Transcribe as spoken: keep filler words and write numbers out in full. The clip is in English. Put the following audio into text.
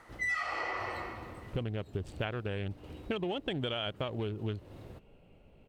coming up this Saturday. And, you know, the one thing that I thought was, was